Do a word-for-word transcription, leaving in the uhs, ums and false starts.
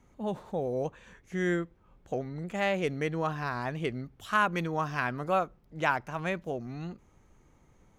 โอ้โฮคือผมแค่เห็นเมนูอาหารเห็นภาพเมนูอาหารมันก็อยากทำให้ผม